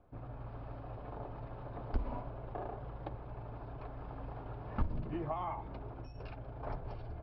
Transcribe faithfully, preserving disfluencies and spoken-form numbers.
Yeehaw!